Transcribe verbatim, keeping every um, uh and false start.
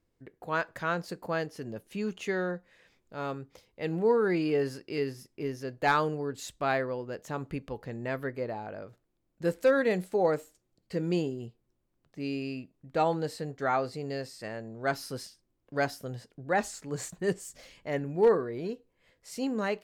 consequence in the future. Um, and worry is is is a downward spiral that some people can never get out of. The third and fourth, to me, the dullness and drowsiness and restless, restlessness, restlessness and worry seem like